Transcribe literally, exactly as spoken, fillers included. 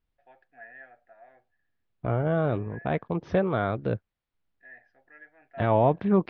foto com ela e tal. Ah, não vai acontecer nada. É, só pra levantar É assim, né? óbvio